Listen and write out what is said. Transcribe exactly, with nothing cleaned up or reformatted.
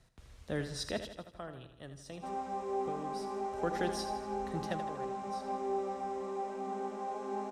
There is a sketch of Parny in Saint-Beuve's Portraits Contemporains.